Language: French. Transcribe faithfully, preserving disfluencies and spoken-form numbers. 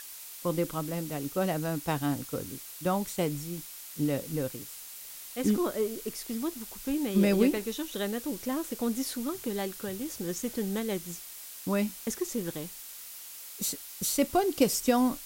pour des problèmes d'alcool avait un parent alcoolique. Donc, ça dit le, le risque. Est-ce qu'on, euh, excuse-moi de vous couper, mais, mais il y a, oui. il y a quelque chose que je voudrais mettre au clair, c'est qu'on dit souvent que l'alcoolisme, c'est une maladie. Oui. Est-ce que c'est vrai? C'est pas une question